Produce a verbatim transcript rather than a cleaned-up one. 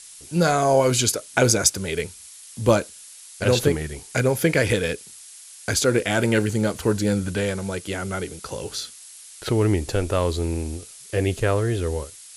No, I was just, I was estimating, but I don't estimating. think, I don't think I hit it. I started adding everything up towards the end of the day and I'm like, yeah, I'm not even close. So what do you mean? ten thousand any calories or what?